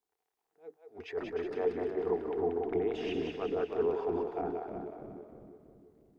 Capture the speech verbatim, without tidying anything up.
Кучер притягивает друг к другу клещи и податливого хомяка.